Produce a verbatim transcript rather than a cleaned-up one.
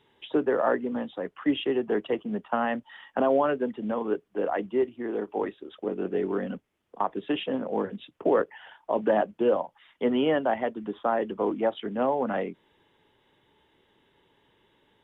understood their arguments. I appreciated their taking the time, and I wanted them to know that, that I did hear their voices, whether they were in opposition or in support of that bill. In the end, I had to decide to vote yes or no, and I